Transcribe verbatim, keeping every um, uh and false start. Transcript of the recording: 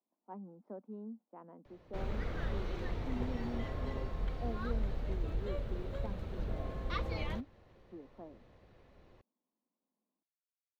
欢迎收听迦南之声二月十五日及上市的智慧。